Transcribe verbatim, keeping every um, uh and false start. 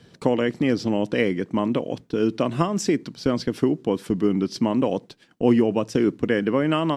Karl-Erik Nilsson har ett eget mandat. Utan han sitter på Svenska fotbollsförbundets mandat och jobbat sig upp på det. Det var ju en annan